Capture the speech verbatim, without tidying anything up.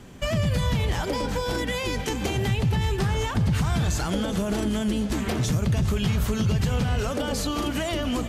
सामना घर ननी झरका खुली फुल गजरा लगा सुरे